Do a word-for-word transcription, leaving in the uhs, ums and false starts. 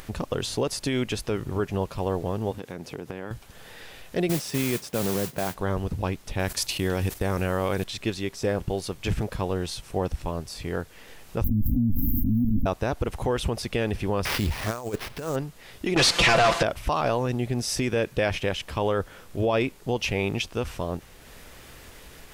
colors. So let's do just the original color one. We'll hit enter there. And you can see it's done a red background with white text here. I hit down arrow and it just gives you examples of different colors for the fonts here. Nothing about that, but of course, once again, if you want to see how it's done, you can just cut out that file and you can see that dash dash color white will change the font